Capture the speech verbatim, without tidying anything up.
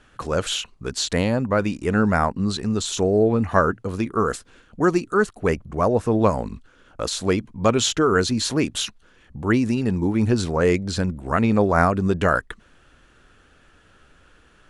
cliffs that stand by the inner mountains in the soul and heart of the earth, where the earthquake dwelleth alone, asleep but astir as he sleeps, breathing and moving his legs and grunting aloud in the dark.